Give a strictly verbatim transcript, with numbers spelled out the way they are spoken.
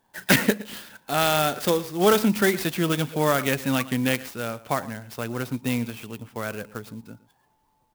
uh, so what are some traits that you're looking for, I guess, in like your next uh, partner? It's like, what are some things that you're looking for out of that person to